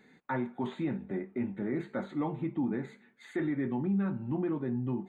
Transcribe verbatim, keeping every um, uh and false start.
Al cociente entre estas longitudes se le denomina número de Knuth.